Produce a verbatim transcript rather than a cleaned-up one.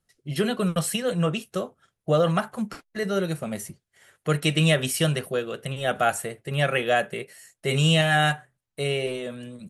Yo no he conocido, no he visto jugador más completo de lo que fue Messi. Porque tenía visión de juego, tenía pases, tenía regate, tenía eh,